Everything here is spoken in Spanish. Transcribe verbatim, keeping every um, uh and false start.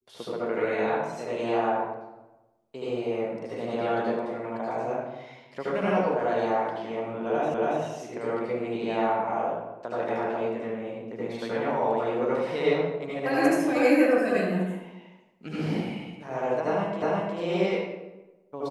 super prioridad sería eh, definitivamente comprarme una casa. Creo que no la compraría aquí en Honduras, sí creo que me iría a tal vez al país de mi, de mi sueño o país europeo en ¿Cuál es general. tu país de preferencia? La verdad, que